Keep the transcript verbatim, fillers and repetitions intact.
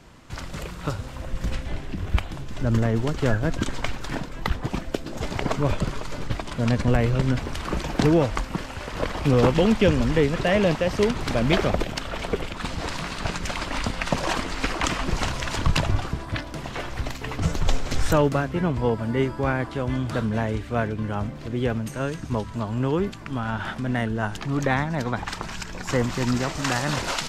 Đầm lầy quá trời hết. Wow, giờ này còn lầy hơn nữa. Wow, ngựa bốn chân vẫn đi, nó té lên té xuống, bạn biết rồi. Sau ba tiếng đồng hồ mình đi qua trong đầm lầy và rừng rậm thì bây giờ mình tới một ngọn núi mà bên này là núi đá này các bạn. Xem trên dốc đá này.